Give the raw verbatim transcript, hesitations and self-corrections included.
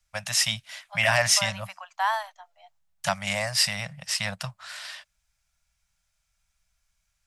Realmente si Otro miras el tipo de cielo, dificultades también. también, sí, es cierto.